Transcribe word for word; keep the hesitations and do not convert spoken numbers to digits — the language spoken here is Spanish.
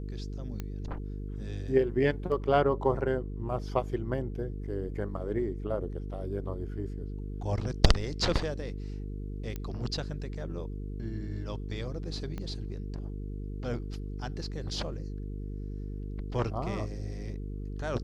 que está muy bien. Eh, Y el viento, claro, corre más fácilmente que, que en Madrid, claro, que está lleno de edificios. Correcto. De hecho, fíjate, eh, con mucha gente que hablo, lo peor de Sevilla es el viento. Pero antes que el sol, ¿eh? Porque, ah. claro,